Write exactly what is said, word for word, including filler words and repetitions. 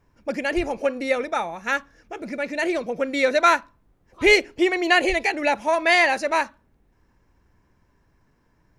มันคือหน้าที่ของคนเดียวหรือเปล่าฮะมันเป็นคือมันคือหน้าที่ของผมคนเดียวใช่ป่ะพี่พี่ไม่มีหน้าที่ในการดูแลพ่อแม่แล้วใช่ป่ะ